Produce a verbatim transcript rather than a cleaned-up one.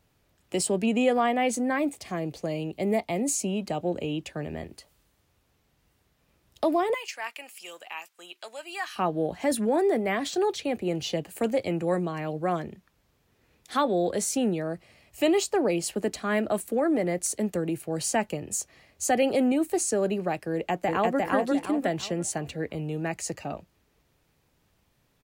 This will be the Illini's ninth time playing in the N C double A tournament. Illini track and field athlete Olivia Howell has won the national championship for the indoor mile run. Howell, a senior, finished the race with a time of four minutes and thirty-four seconds, setting a new facility record at the, at Albert, the Albert Convention Albert. Center in New Mexico.